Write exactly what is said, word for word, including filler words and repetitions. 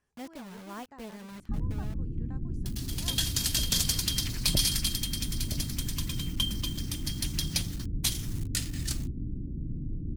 I like better my 사령관으로 일을 하고 있었는데요.